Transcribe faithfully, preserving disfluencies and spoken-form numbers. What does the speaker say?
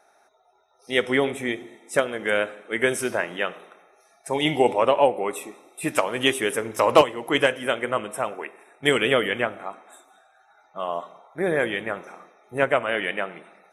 你也不用去像那个维根斯坦一样，从英国跑到澳国去，去找那些学生，找到以后跪在地上跟他们忏悔，没有人要原谅他，啊，没有人要原谅他，人家干嘛要原谅你？